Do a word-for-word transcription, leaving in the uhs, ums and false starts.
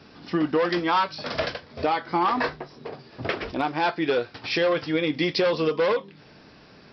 through Dorgan Yachts dot com, and I'm happy to share with you any details of the boat.